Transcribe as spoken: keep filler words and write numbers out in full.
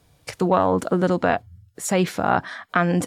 the world a little bit safer and